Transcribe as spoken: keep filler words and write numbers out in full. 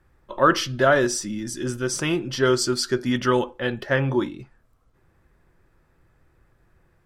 Archdiocese is the Saint Joseph's Cathedral in Taungui.